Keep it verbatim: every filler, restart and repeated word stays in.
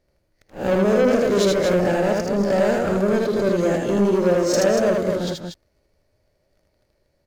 El mòdul de projecte integrat comptarà amb una tutoria individualitzada del professor.